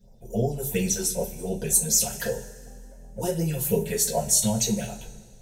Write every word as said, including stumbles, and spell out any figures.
all the phases of your business cycle. Whether you're focused on starting up,